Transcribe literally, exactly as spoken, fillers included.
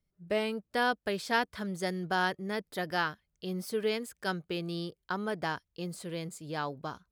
ꯕꯦꯡꯛꯇ ꯄꯩꯁꯥ ꯊꯝꯖꯟꯕ ꯅꯠꯇ꯭ꯔꯒ ꯏꯟꯁꯨꯔꯦꯟꯁ ꯀꯝꯄꯦꯅꯤ ꯑꯃꯗ ꯏꯟꯁꯨꯔꯦꯟꯁ ꯌꯥꯎꯕ꯫